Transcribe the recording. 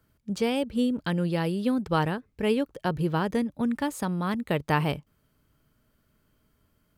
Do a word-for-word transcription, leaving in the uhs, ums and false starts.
जय भीम अनुयायियों द्वारा प्रयुक्त अभिवादन उनका सम्मान करता है।